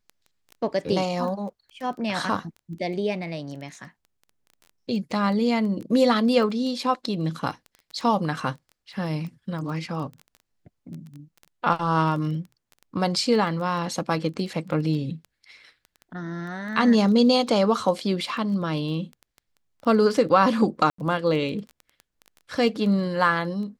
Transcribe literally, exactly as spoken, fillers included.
ปกติแล้ชอบวชอบแนวอาค่ะหารอิตาเลียนอะไรอย่างงี้ไหมคะอิตาเลียนมีร้านเดียวที่ชอบกินค่ะชอบนะคะใช่นับว่าชอบอืมอ่ามันชื่อร้านว่าสปาเกตตี้แฟคทอรี่อาอันเนี้ยไม่แน่ใจว่าเขาฟิวชั่นไหมเพราะรู้สึกว่าถูกปากมากเลยเคยกินร้าน